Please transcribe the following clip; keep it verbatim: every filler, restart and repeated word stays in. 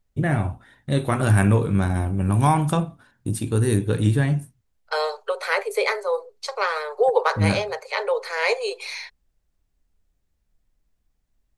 Thế nào? Ê, quán ở Hà Nội mà mà nó ngon không? Thì chị có thể gợi ý cho anh. Ờ, đồ Thái thì dễ ăn rồi, chắc là gu của bạn gái Dạ. em là thích ăn đồ Thái thì